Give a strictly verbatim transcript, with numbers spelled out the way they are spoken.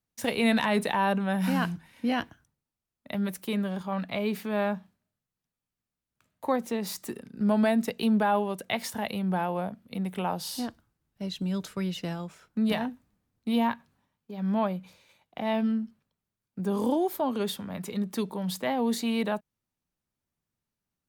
in- en uitademen. Ja, ja. En met kinderen gewoon even korte st- momenten inbouwen, wat extra inbouwen in de klas. Ja. Wees mild voor jezelf. Ja, ja, ja, ja mooi. Um, de rol van rustmomenten in de toekomst, hè? Hoe zie je dat?